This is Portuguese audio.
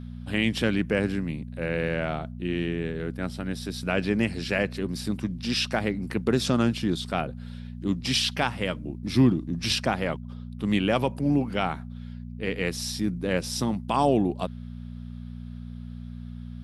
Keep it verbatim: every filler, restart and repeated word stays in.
corrente ali perto de mim. É, e eu tenho essa necessidade energética, eu me sinto descarregado. Impressionante isso, cara. Eu descarrego, juro, eu descarrego. Tu me leva pra um lugar, é, é, se, é São Paulo... A...